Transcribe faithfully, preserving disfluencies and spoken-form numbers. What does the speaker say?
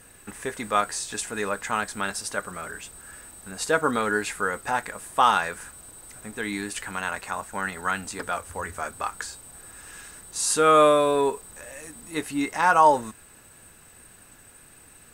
fifty bucks just for the electronics minus the stepper motors. And the stepper motors for a pack of five, I think they're used coming out of California, runs you about forty-five bucks. So if you add all of